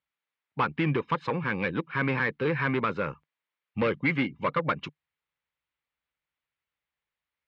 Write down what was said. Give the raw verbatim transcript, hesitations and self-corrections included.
Bản tin được phát sóng hàng ngày lúc hai mươi hai tới hai mươi ba giờ. Mời quý vị và các bạn chú